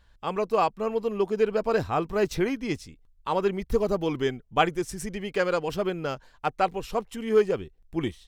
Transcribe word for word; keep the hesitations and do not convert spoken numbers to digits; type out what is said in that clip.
আমরা তো আপনার মতন লোকেদের ব্যাপারে হাল প্রায় ছেড়েই দিয়েছি। আমাদের মিথ্যে কথা বলবেন, বাড়িতে সিসিটিভি ক্যামেরা বসাবেন না, আর তারপর সব চুরি হয়ে যাবে। পুলিশ